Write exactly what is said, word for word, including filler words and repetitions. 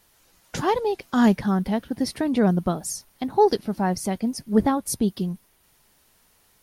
Try to make eye contact with a stranger on the bus, and hold it for five seconds without speaking.